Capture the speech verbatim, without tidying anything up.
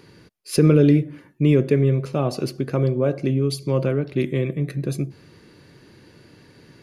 Similarly, neodymium glass is becoming widely used more directly in incandescent.